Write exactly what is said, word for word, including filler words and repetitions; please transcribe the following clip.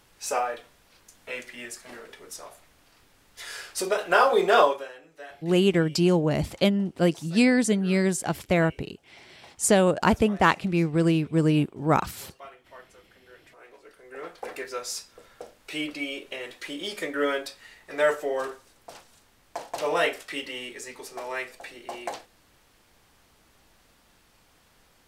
side, A P is congruent to itself. So that now we know then that later deal with in like years and years of therapy. So I think that can be really, really rough. Corresponding parts of congruent triangles are congruent. That gives us P D and P E congruent, and therefore the length P D is equal to the length P E